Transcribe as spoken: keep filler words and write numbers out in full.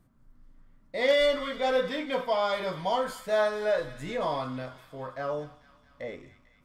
And we've got a dignified of Marcel Dionne for L A.